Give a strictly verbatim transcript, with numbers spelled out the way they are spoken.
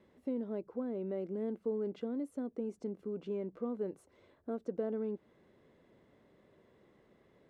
Typhoon Haikui made landfall in China's southeastern Fujian province after battering